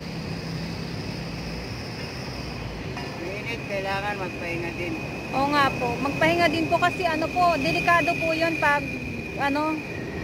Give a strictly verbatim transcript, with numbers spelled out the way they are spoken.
Mainit, kailangan magpahinga din. Oo nga po, magpahinga din po kasi ano po, delikado po yun pag ano,